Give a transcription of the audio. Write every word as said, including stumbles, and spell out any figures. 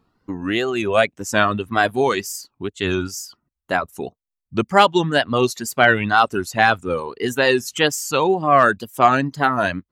really like the sound of my voice, which is doubtful. The problem that most aspiring authors have, though, is that it's just so hard to find time